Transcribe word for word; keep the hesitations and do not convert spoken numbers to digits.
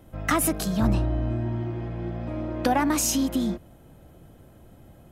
和樹ヨネドラマ シーディー